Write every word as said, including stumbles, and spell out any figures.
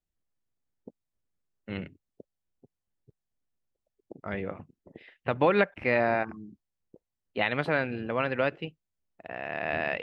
امم. ايوه. طب بقول لك، آه، يعني مثلا لو انا دلوقتي، آه،